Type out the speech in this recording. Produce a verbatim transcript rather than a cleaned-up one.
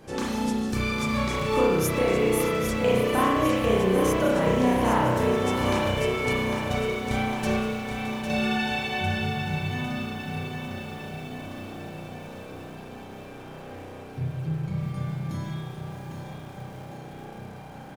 Con ustedes, el Padre Ernesto María Tarde.